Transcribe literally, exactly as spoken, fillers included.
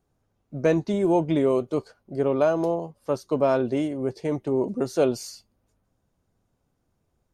Bentivoglio took Girolamo Frescobaldi with him to Brussels.